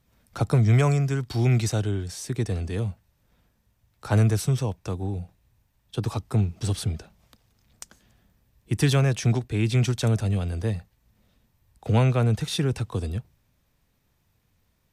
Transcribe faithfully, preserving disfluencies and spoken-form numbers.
가끔 유명인들 부음 기사를 쓰게 되는데요. 가는데 순서 없다고 저도 가끔 무섭습니다. 이틀 전에 중국 베이징 출장을 다녀왔는데 공항 가는 택시를 탔거든요.